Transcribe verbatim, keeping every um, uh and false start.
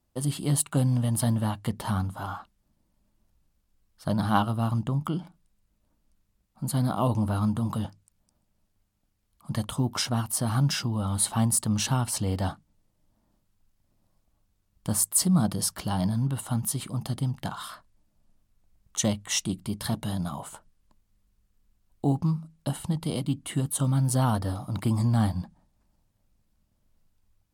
er sich erst gönnen, wenn sein Werk getan war. Seine Haare waren dunkel und seine Augen waren dunkel. Und er trug schwarze Handschuhe aus feinstem Schafsleder. Das Zimmer des Kleinen befand sich unter dem Dach. Jack stieg die Treppe hinauf. Oben öffnete er die Tür zur Mansarde und ging hinein.